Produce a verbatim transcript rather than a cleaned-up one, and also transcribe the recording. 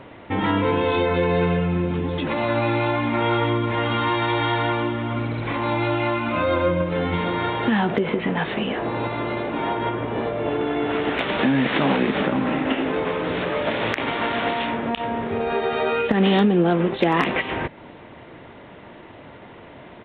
I hope this is enough for you. And it's always so much. Sonny, I'm in love with Jax.